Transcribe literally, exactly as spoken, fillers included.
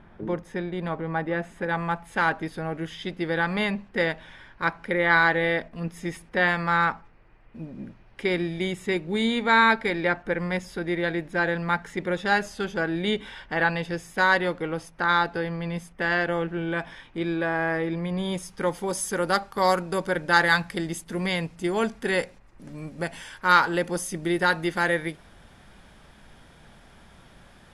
Borsellino, prima di essere ammazzati, sono riusciti veramente a creare un sistema mh, che li seguiva, che gli ha permesso di realizzare il maxi processo, cioè lì era necessario che lo Stato, il Ministero, il, il, il Ministro fossero d'accordo per dare anche gli strumenti, oltre mh, beh, alle possibilità di fare il